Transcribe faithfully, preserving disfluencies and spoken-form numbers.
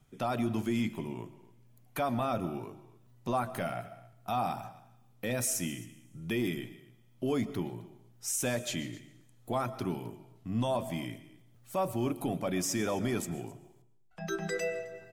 do veículo: Camaro, placa A S D oito sete quatro nove. Favor comparecer ao mesmo.